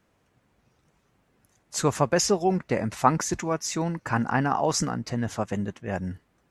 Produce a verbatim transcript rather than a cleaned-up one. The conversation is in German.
Zur Verbesserung der Empfangssituation kann eine Außenantenne verwendet werden.